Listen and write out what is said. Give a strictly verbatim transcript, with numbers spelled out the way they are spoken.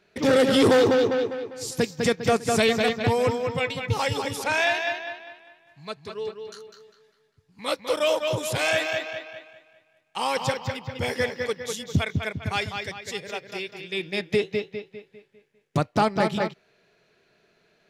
रही हो सैयद ज़ैनब बोल पड़ी भाई हुसैन मत रोक मत रोक हुसैन आज अपनी बहन को जी भर कर भाई का चेहरा देख लेने दे पता नहीं